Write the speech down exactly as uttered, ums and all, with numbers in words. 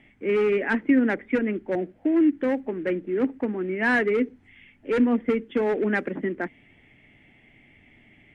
Eh, ha sido una acción en conjunto con veintidós comunidades. Hemos hecho una presentación